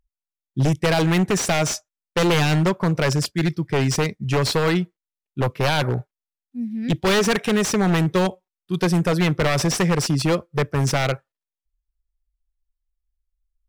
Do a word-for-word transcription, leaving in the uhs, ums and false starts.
literalmente estás peleando contra ese espíritu que dice yo soy lo que hago. Uh-huh. Y puede ser que en este momento tú te sientas bien, pero haz este ejercicio de pensar